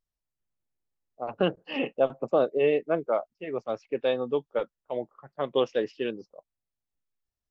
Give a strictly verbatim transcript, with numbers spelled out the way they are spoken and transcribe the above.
あ、やっぱそう、えーなんか、慶吾さん試験体のどっか科目ちゃんとしたりしてるんですか？